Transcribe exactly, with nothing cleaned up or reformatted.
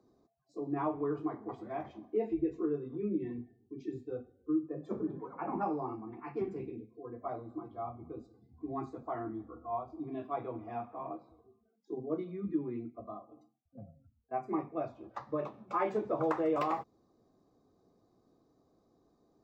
So now where's my course of action? If he gets rid of the union, which is the group that took him to court, I don't have a lot of money. I can't take him to court if I lose my job because he wants to fire me for cause, even if I don't have cause. So what are you doing about it? That's my question. But I took the whole day off.